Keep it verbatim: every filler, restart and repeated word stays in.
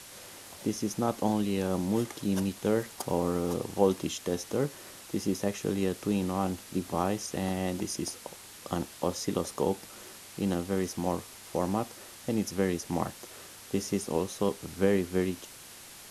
This is not only a multimeter or a voltage tester, this is actually a two-in-one device, and this is an oscilloscope in a very small format, and it's very smart. This is also very very